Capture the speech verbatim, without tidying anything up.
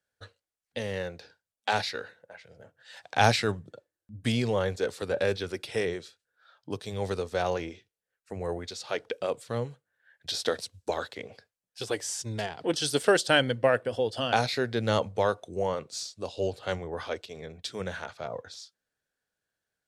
and Asher, Asher's name, Asher beelines it for the edge of the cave, looking over the valley from where we just hiked up from, and just starts barking. Just like snap. Which is the first time it barked the whole time. Asher did not bark once the whole time we were hiking in two and a half hours.